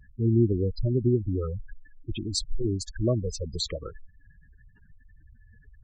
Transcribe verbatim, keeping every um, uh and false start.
they knew the rotundity of the earth, which it was supposed Columbus had discovered.